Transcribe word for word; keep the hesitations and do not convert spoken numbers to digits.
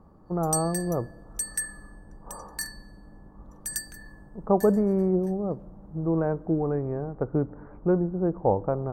นะแบบเขาก็ดีเขาแบบดูแลกูอะไรอย่างเงี้ยแต่คือเรื่องนี้ก็เคยขอกันนะ